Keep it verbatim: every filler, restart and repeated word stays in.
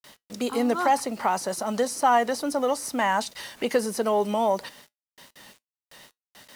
Be in the pressing process. On this side, this one's a little smashed because it's an old mold.